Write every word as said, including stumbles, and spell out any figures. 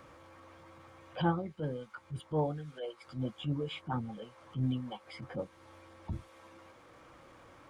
Carl Berg was born and raised in a Jewish family in New Mexico.